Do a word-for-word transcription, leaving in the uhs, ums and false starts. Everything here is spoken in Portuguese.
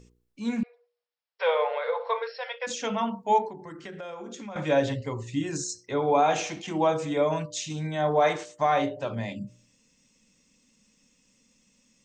Então, eu comecei a me questionar um pouco, porque da última viagem que eu fiz, eu acho que o avião tinha Wi-Fi também.